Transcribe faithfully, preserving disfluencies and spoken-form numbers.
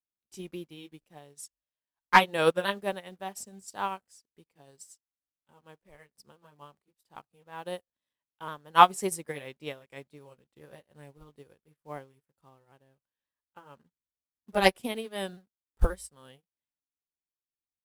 T B D because I know that I'm going to invest in stocks because uh, my parents, my, my mom keeps talking about it. Um, and obviously it's a great idea. Like I do want to do it and I will do it before I leave for Colorado. Um, but I can't even personally